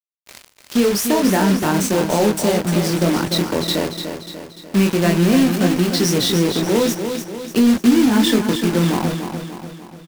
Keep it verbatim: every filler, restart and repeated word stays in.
Kiełsav dan pasel ovce blizu domače koče. Nekega dne je Frdić zašel v gozd in ni našel poti domov.